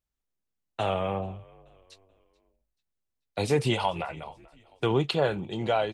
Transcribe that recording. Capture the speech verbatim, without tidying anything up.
呃，哎，这题好难哦。The Weeknd 应该